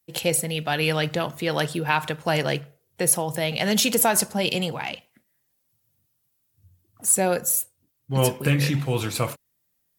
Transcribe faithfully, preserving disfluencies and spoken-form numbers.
kiss anybody. Like, don't feel like you have to play like this whole thing. And then she decides to play anyway. So it's, well, it's then she pulls herself